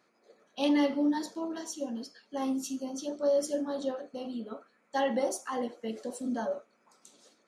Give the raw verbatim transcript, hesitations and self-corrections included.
En algunas poblaciones la incidencia puede ser mayor debido, tal vez, al efecto fundador.